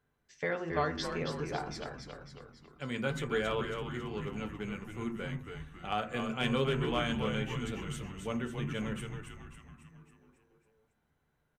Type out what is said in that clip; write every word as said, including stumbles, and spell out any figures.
fairly large-scale disaster. I mean, that's a reality for people that have never been in a food bank. Uh, and I know they rely on donations, and there's some wonderfully generous